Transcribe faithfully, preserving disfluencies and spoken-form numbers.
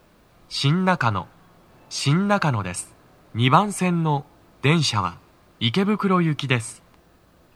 新中野、新中野です。にばん線の電車は池袋行きです。